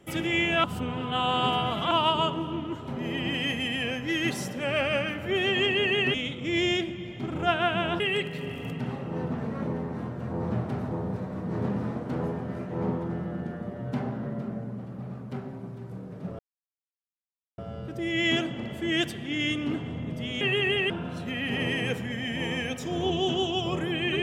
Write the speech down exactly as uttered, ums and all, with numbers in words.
Dir flam, hier ist wie Reich. Dir führt in die, dir führt zurück.